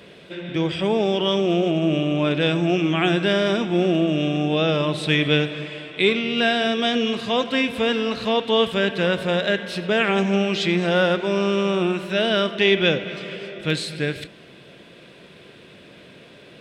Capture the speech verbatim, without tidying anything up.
دحورا ولهم عذاب واصب إلا من خطف الخطفة فأتبعه شهاب ثاقب فاستفتح